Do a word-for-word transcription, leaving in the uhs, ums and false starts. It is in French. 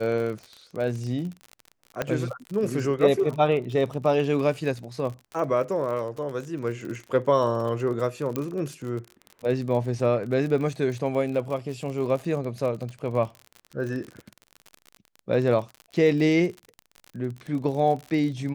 Euh, vas-y. Ah, tu veux... Nous, on fait géographie. J'avais préparé, j'avais préparé géographie, là, c'est pour ça. Ah, bah attends, alors, attends, vas-y, moi, je, je prépare un géographie en deux secondes, si tu veux. Vas-y, bah on fait ça. Vas-y, bah moi, je, te, je t'envoie une la première question géographie, hein, comme ça, tant que tu prépares. Vas-y. Vas-y, alors. Quel est le plus grand pays du monde